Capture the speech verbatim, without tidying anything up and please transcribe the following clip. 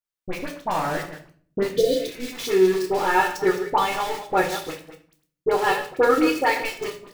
Pick a card. The date you choose will ask your final question. You'll have thirty seconds to